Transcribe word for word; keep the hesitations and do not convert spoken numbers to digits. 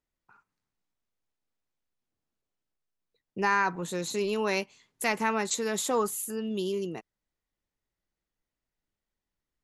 那不是，是因为在他们吃的寿司米里面。